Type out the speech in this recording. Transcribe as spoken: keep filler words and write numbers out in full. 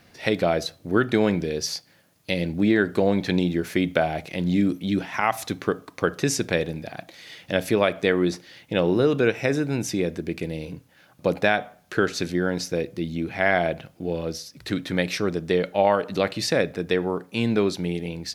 hey guys, we're doing this and we are going to need your feedback, and you you have to pr- participate in that. And I feel like there was, you know, a little bit of hesitancy at the beginning, but that perseverance that, that you had was to, to make sure that they are, like you said, that they were in those meetings,